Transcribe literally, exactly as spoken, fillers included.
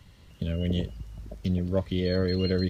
you know, when you in your rocky area, whatever,